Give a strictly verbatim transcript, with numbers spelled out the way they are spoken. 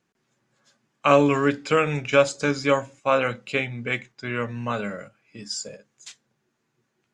"I'll return just as your father came back to your mother," he said.